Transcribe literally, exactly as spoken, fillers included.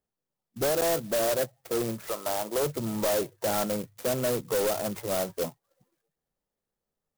There are direct trains from Mangalore to Mumbai, Thane, Chennai, Goa and Toronto.